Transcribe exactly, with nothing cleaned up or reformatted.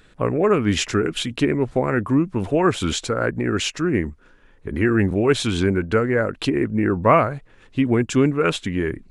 On one of these trips, he came upon a group of horses tied near a stream, and hearing voices in a dugout cave nearby, he went to investigate.